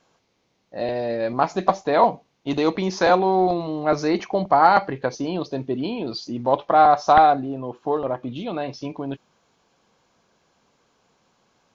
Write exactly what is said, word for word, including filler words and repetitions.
é, massa de pastel, e daí eu pincelo um azeite com páprica, assim, uns temperinhos, e boto pra assar ali no forno rapidinho, né, em cinco minutos.